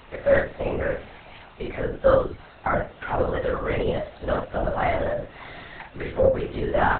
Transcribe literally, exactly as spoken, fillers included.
the third finger, because those are probably the rainiest notes on the violin. Before we do that,